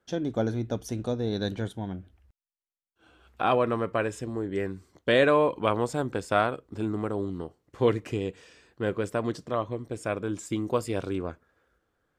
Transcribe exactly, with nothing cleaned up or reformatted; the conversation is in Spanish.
ni cuál es mi top cinco de Dangerous Woman. Ah, bueno, me parece muy bien. Pero vamos a empezar del número uno, porque me cuesta mucho trabajo empezar del cinco hacia arriba.